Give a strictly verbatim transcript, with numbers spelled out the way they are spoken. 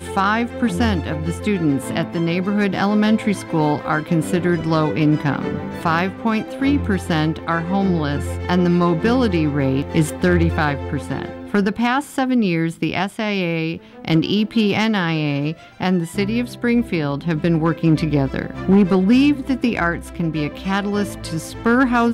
five percent of the students at the neighborhood elementary school are considered low income. five point three percent are homeless, and the mobility rate is thirty-five percent. For the past seven years, the S I A and E P N I A and the City of Springfield have been working together. We believe that the arts can be a catalyst to spur housing